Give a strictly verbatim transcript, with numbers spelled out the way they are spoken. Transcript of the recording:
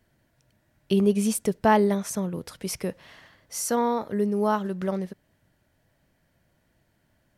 et n'existent pas l'un sans l'autre, puisque sans le noir, le blanc ne peut